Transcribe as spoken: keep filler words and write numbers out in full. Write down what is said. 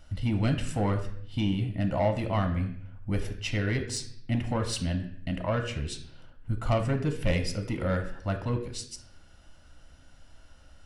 And he went forth, he and all the army, with chariots and horsemen and archers, who covered the face of the earth like locusts.